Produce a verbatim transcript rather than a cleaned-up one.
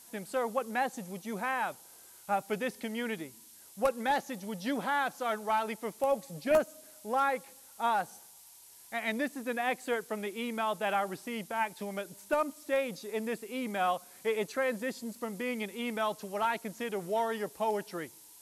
him, sir, what message would you have uh, for this community? What message would you have, Sergeant Riley, for folks just like us? And, and this is an excerpt from the email that I received back to him. At some stage in this email, it, it transitions from being an email to what I consider warrior poetry.